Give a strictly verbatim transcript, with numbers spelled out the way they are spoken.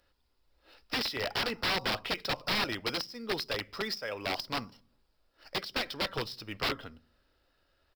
This year, Alibaba kicked off early with a Singles Day pre-sale last month. Expect records to be broken.